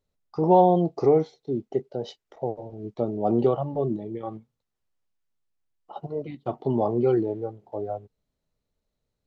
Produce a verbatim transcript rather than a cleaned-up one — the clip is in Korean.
그건 그럴 수도 있겠다 싶어. 일단 완결 한 번 내면, 한 개 작품 완결 내면 거의 한